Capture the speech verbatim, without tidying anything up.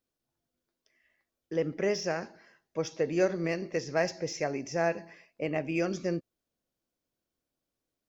L'empresa posteriorment es va especialitzar en avions d'entrenament.